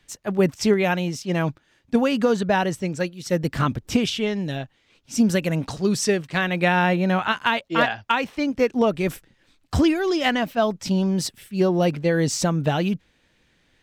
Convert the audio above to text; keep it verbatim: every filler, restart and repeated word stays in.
with Sirianni's, you know, the way he goes about his things, like you said, the competition, the he seems like an inclusive kind of guy. You know, I I, yeah. I I think that, look, if clearly N F L teams feel like there is some value,